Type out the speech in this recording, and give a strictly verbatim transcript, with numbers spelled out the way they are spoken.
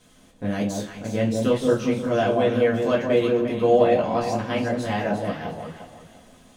The Knights, again, still searching for that win here. Fletcher Beatty with the goal, and Austin Heinrichs had us.